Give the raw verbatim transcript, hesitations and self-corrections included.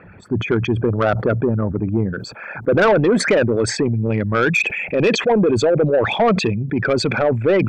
the church has been wrapped up in over the years. But now a new scandal has seemingly emerged, and it's one that is all the more haunting because of how vague